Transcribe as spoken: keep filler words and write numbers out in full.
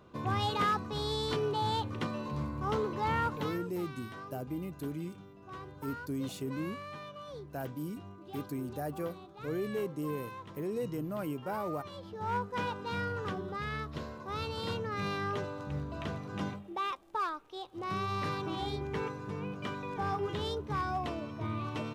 Right up in there. Homegirl. Orílẹ̀-èdè tàbí nítorí ètò ìṣèlú tàbí ètò ìdájọ́ orílẹ̀-èdè rẹ̀. Orílẹ̀-èdè náà yìí bá wà. Back pocket money.